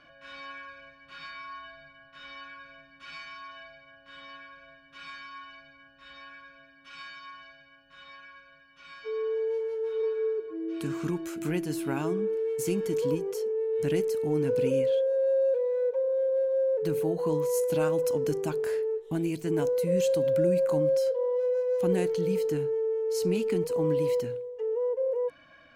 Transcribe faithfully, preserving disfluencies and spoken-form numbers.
De groep British Round zingt het lied Brit ohne breer. De vogel straalt op de tak wanneer de natuur tot bloei komt, vanuit liefde, smekend om liefde.